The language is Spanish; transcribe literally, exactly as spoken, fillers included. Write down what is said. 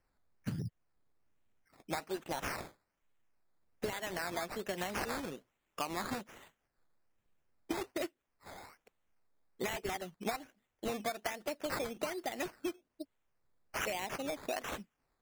La pizza. Claro, no, no, sí que no, sí. ¿Cómo? No, claro. Bueno, lo importante es que se intenta, ¿no? Se hace el esfuerzo.